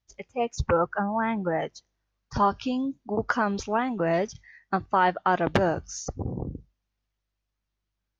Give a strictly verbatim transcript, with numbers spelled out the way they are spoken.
a textbook on language, Talking Goocomes Language, and five other books.